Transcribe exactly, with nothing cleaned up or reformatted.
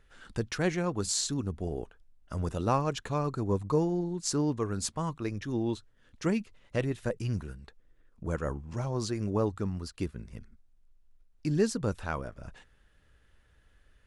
The treasure was soon aboard, and with a large cargo of gold, silver, and sparkling jewels, Drake headed for England, where a rousing welcome was given him. Elizabeth, however,